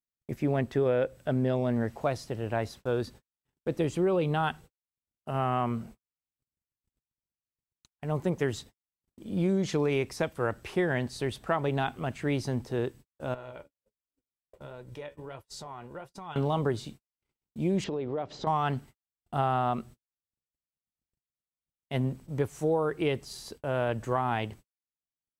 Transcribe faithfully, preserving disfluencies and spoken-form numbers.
if you went to a, a mill and requested it, I suppose. But there's really not, um, I don't think there's usually, except for appearance, there's probably not much reason to uh, uh, get rough sawn. Rough sawn lumber's usually rough sawn, um, and before it's uh, dried.